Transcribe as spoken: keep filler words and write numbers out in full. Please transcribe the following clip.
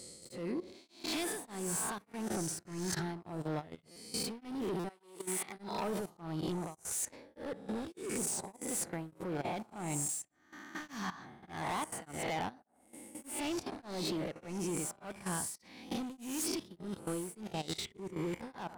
Two, chances are you're suffering from screen time overload. Too many video meetings and an overflowing inbox. But maybe you could swap the screen for your headphones. Now that sounds better. The same technology that brings you this podcast can be used to keep employees engaged with Looker